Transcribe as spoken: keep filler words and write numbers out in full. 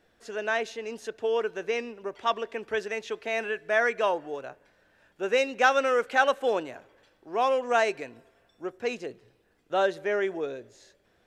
to the nation in support of the then Republican presidential candidate Barry Goldwater, the then Governor of California, Ronald Reagan, repeated those very words.